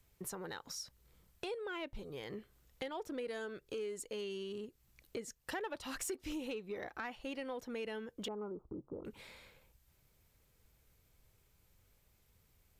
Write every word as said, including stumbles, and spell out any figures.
someone else. In my opinion, an ultimatum is a is kind of a toxic behavior. I hate an ultimatum, generally speaking.